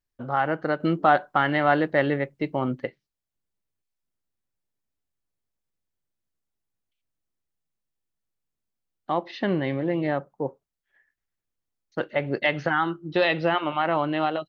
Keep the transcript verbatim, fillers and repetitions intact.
भारत रत्न पा, पाने वाले पहले व्यक्ति कौन थे? ऑप्शन नहीं मिलेंगे आपको। तो एग्जाम जो एग्जाम हमारा होने वाला